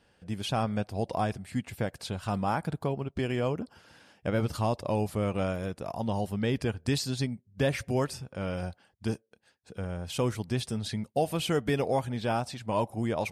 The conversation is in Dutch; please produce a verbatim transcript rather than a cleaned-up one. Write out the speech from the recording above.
die we samen met Hot Item Future Facts uh, gaan maken de komende periode. Ja, we hebben het gehad over uh, het anderhalve meter distancing dashboard, uh, de uh, social distancing officer binnen organisaties, maar ook hoe je als